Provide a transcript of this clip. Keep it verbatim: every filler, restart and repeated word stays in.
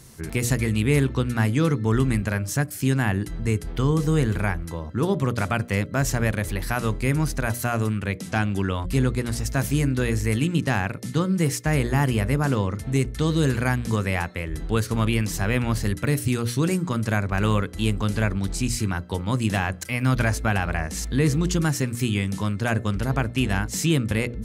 que es aquel nivel con mayor volumen transaccional de todo el rango. Luego, por otra parte, vas a ver reflejado que hemos trazado un rectángulo que lo que nos está haciendo es delimitar dónde está el área de valor de todo el rango de Apple. Pues como bien sabemos, el precio suele encontrar valor y encontrar muchísima comodidad. En otras palabras, le es mucho más sencillo encontrar contrapartida siempre